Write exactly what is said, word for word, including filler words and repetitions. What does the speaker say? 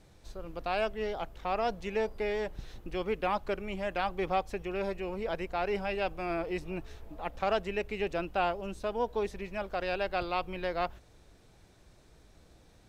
Sir बताया कि अठारह जिले के जो भी डाक कर्मी हैं, डाक विभाग से जुड़े हैं, जो भी अधिकारी हैं या इस अठारह जिले की जो जनता है, उन सबों को इस रीजनल कार्यालय का लाभ मिलेगा।